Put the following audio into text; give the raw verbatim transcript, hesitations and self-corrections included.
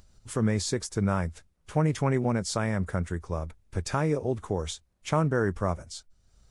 From May sixth to ninth, twenty twenty-one at Siam Country Club, Pattaya Old Course, Chonburi Province.